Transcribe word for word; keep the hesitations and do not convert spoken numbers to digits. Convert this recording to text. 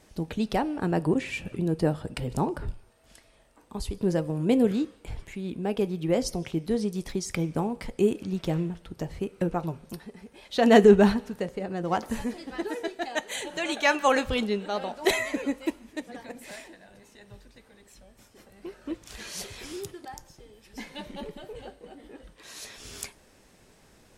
Donc Likam, à ma gauche, une auteure Grève d'encre. Ensuite, nous avons Ménoli, puis Magali Duès, donc les deux éditrices Grève d'encre, et Likam, tout à fait... Euh, pardon, Chana Debat, tout à fait à ma droite. De Likam pour le prix d'une, pardon. Voilà, comme ça, elle a réussi à être dans toutes les collections.